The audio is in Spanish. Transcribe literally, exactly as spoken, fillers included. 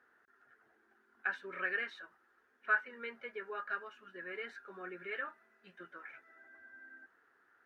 A su regreso, fácilmente llevó a cabo sus deberes como librero y tutor.